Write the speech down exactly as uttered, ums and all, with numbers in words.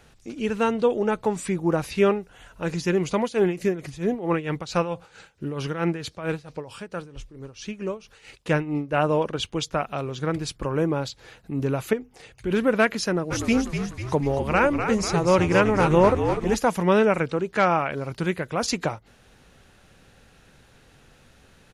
ir dando una configuración al cristianismo. Estamos en el inicio del cristianismo. Bueno, ya han pasado los grandes padres apologetas de los primeros siglos que han dado respuesta a los grandes problemas de la fe. Pero es verdad que San Agustín, como gran pensador y gran orador, él está formado en la retórica, en la retórica clásica.